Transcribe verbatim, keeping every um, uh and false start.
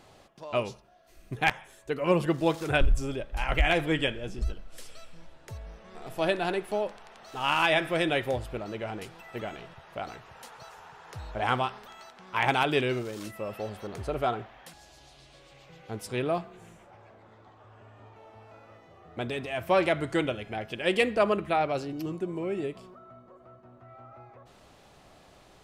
Oh. Det går godt, du skal bruge den her lidt tidligere. Ja, okay, han er i fri igen. Jeg siger stille. Forhindrer han ikke for... Nej, han forhindrer ikke forsvarsspilleren. Det gør han ikke. Det gør han ikke. Fair nok. Og han var... Ej, han har aldrig løbebanen for forsvarsspilleren. Så er det fair nok. Han triller. Men det, det er, folk er begyndt at lægge mærke til det. Og igen, dommerne plejer bare at sige, det må I ikke.